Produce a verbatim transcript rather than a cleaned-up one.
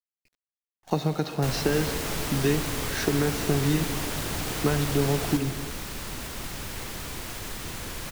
trois cent quatre-vingt-seize B, chemin Fonvier, Mas de Rancouly.